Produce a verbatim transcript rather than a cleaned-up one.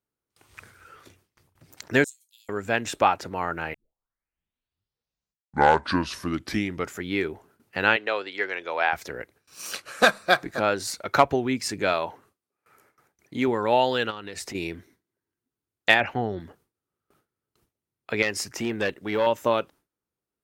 There's a revenge spot tomorrow night. Not just for the team, but for you. And I know that you're going to go after it. Because a couple weeks ago, you were all in on this team at home against a team that we all thought